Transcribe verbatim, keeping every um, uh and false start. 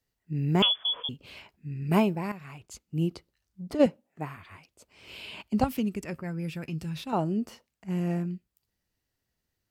mijn mijn waarheid, niet de waarheid. En dan vind ik het ook wel weer zo interessant. Uh,